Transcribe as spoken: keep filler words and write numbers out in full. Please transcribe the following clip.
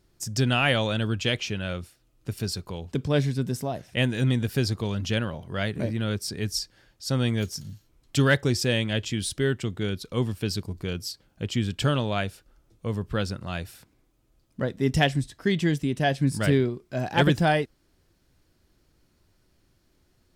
It's a denial and a rejection of the physical, the pleasures of this life, and I mean the physical in general, right? right? You know, it's it's something that's directly saying, I choose spiritual goods over physical goods. I choose eternal life over present life. Right. The attachments to creatures, the attachments right. to uh, appetite. Everything.